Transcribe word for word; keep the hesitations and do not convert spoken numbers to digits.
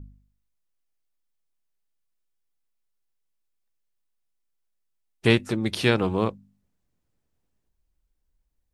Caitlyn McKenna mu?